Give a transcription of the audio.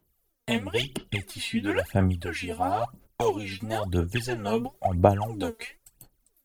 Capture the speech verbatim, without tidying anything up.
Emeric est issu de la famille de Girard, originaire de Vezenobre en Bas-Languedoc.